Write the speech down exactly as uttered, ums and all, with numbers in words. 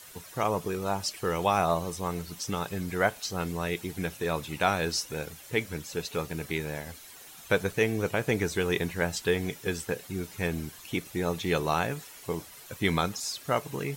will probably last for a while, as long as it's not in direct sunlight. Even if the algae dies, the pigments are still going to be there. But the thing that I think is really interesting is that you can keep the algae alive for a few months, probably,